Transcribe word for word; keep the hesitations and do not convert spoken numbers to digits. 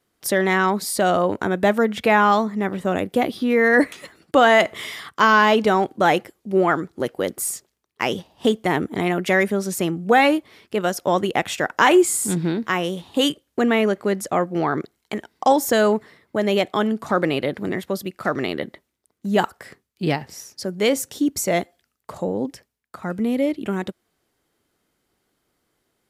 now. So I'm a beverage gal. Never thought I'd get here, but I don't like warm liquids. I hate them. And I know Jerry feels the same way. Give us all the extra ice. Mm-hmm. I hate when my liquids are warm. And also when they get uncarbonated, when they're supposed to be carbonated. Yuck. Yes. So this keeps it cold, carbonated. You don't have to.